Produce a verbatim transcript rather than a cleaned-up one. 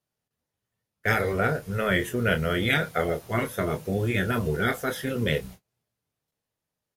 Carla no és una noia a la qual se la pugui enamorar fàcilment.